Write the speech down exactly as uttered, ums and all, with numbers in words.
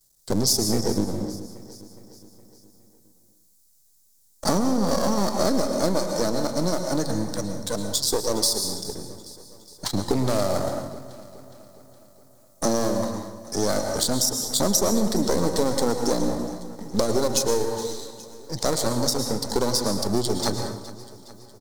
كان لسه جديد تقريبا. اه اه انا انا يعني انا انا انا كان كان كان مسلسل وقت على السجن تقريبا. احنا كنا اه يعني خمسه خمسه انا يمكن تقريبا كانت كانت يعني بعدنا بشويه. انت عارف يعني مثلا كانت الكوره مثلا تبوظ ولا حاجه